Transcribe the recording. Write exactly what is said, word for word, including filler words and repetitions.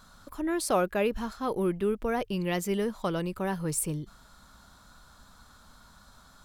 খনৰ চৰকাৰী ভাষা উৰ্দুৰ পৰা ইংৰাজীলৈ সলনি কৰা হৈছিল।